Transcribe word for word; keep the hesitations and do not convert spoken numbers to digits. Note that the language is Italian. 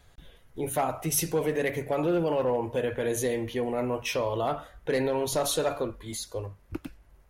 Infatti si può vedere che quando devono rompere, per esempio, una nocciola, prendono un sasso e la colpiscono.